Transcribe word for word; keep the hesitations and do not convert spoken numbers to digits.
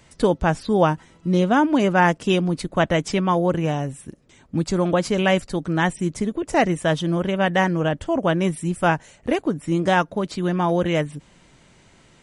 topasua nevamwe vake muchikwata chemawarriors. Muchirongwa chelive talk nhasi tiri kutarisa zvinoreva danho ratorwa nezifa rekudzinga kochi wemawarriors